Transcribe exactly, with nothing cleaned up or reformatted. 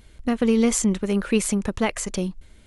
Beverly listened with increasing perplexity.